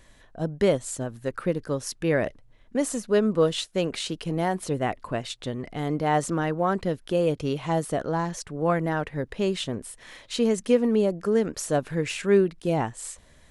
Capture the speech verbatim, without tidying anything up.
abyss of the critical spirit? Missus Wimbush thinks she can answer that question, and as my want of gaiety has at last worn out her patience, she has given me a glimpse of her shrewd guess.